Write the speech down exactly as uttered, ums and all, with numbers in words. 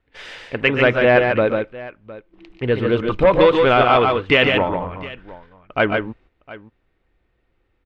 and things, things like, like that, that, but, but, but it is what it is. But Paul Goldschmidt, I, I was dead, dead wrong. wrong. I, I, I